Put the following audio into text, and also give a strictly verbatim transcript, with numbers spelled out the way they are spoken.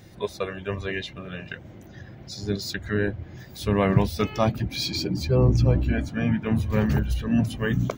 Dostlarım, videomuza geçmeden önce sizleri sıkı ve Survivor All Star takipçisiyseniz kanalı takip etmeyi, videomuzu beğenmeyi lütfen unutmayın.